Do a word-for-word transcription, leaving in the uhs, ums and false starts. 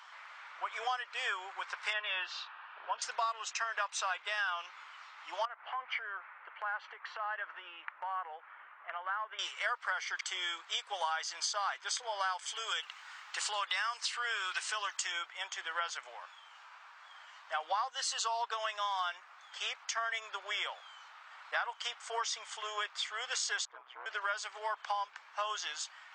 What you want to do with the pin is, once the bottle is turned upside down, you want to puncture the plastic side of the bottle and allow the air pressure to equalize inside. This will allow fluid to flow down through the filler tube into the reservoir. Now, while this is all going on, keep turning the wheel. That'll keep forcing fluid through the system, through the reservoir pump hoses,